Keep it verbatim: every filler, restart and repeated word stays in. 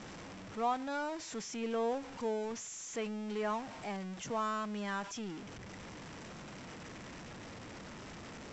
Ronald Susilo, Koh Seng Leong and Chua Mia Tee.